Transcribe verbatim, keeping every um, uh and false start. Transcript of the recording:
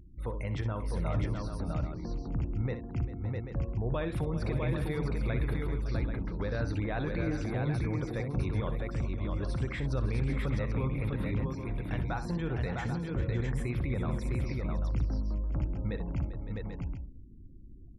for engine out scenarios. Myth. Mobile phones can interfere with flight control, whereas reality is phones don't affect avionics. Restrictions are mainly for network interference and passenger attention during safety announcements. Myth.